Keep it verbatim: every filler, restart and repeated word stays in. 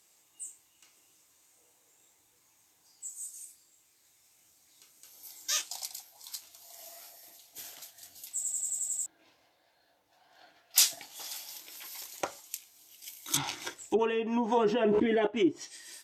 Pour les nouveaux jeunes puis la piste.